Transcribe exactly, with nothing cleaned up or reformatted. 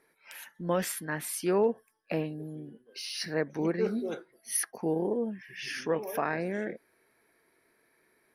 Moss nació en Shrewsbury School, Shropshire.